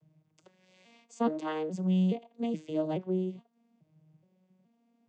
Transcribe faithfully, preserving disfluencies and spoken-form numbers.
Sometimes we may feel like we